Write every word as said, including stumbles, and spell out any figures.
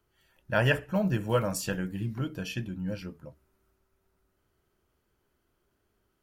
L'arrière-plan dévoile un ciel gris-bleu taché de nuages blancs.